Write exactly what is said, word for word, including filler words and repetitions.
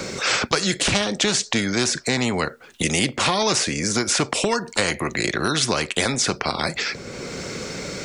But you can't just do this anywhere. You need policies that support aggregators like NSAPI